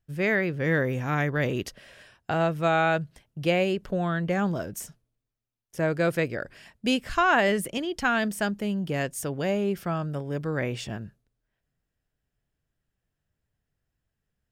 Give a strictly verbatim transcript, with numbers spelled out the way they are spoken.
very, very high rate of uh, gay porn downloads. So go figure. Because anytime something gets away from the liberation